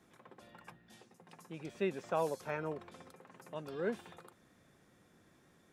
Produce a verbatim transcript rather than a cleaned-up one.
You can see the solar panel on the roof.